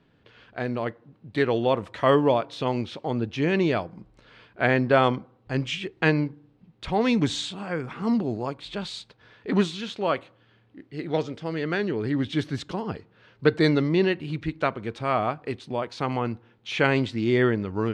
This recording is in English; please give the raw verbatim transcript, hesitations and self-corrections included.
And I did a lot of co-write songs on the Journey album. And um, and and Tommy was so humble, like just, it was just like, he wasn't Tommy Emmanuel, he was just this guy. But then the minute he picked up a guitar, it's like someone changed the air in the room.